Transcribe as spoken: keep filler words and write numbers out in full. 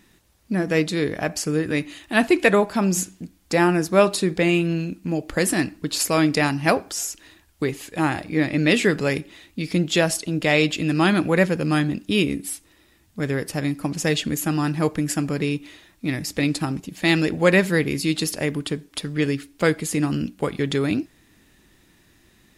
No, they do, absolutely. And I think that all comes down as well to being more present, which slowing down helps with, uh, you know, immeasurably. You can just engage in the moment, whatever the moment is, whether it's having a conversation with someone, helping somebody, you know, spending time with your family, whatever it is, you're just able to, to really focus in on what you're doing.